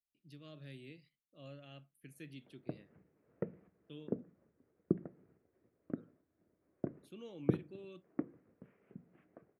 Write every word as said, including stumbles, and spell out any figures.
जवाब है ये, और आप फिर से जीत चुके हैं। तो सुनो मेरे को,